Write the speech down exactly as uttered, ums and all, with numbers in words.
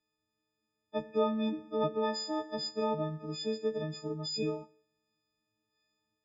Actualment, la plaça es troba en procés de transformació.